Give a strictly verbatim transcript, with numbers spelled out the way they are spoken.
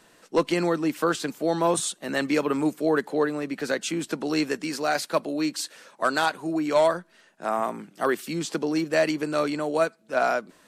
look inwardly first and foremost, and then be able to move forward accordingly, because I choose to believe that these last couple weeks are not who we are. Um, I refuse to believe that, even though, you know what, uh,